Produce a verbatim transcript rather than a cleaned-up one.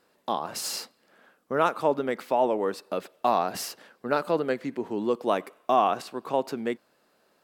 us. We're not called to make followers of us. We're not called to make people who look like us. We're called to make